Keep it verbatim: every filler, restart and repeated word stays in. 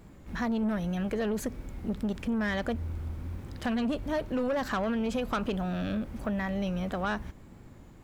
พลาดนิดหน่อยอย่างเงี้ยมันก็จะรู้สึกหงุดหงิดขึ้นมาแล้วก็ทั้งทั้งที่ถ้ารู้แหละค่ะว่ามันไม่ใช่ความผิดของคนนั้นอะไรเงี้ยแต่ว่า